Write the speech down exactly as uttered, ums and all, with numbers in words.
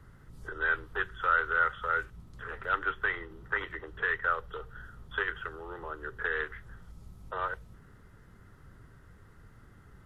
and then bit size, app size. I'm just thinking things you can take out to save some room on your page. Uh,